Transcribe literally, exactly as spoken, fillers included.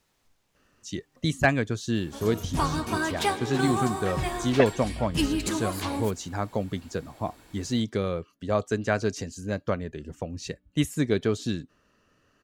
解。第三个就是所谓体质不佳，就是例如说你的肌肉状况也不是很好，或者其他共病症的话，也是一个比较增加这前十字韧带断裂的一个风险。第四个就是